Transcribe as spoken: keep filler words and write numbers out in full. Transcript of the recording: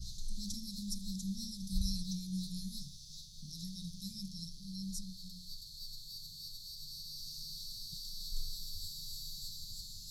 पूछो मैं तुमसे पूछूंगा और थोड़ा एंजॉय भी हो रहेगा, मजे करते हैं और आराम से।